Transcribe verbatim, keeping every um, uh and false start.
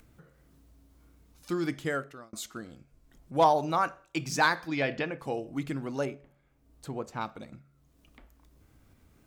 through the character on screen. While not exactly identical, we can relate to what's happening.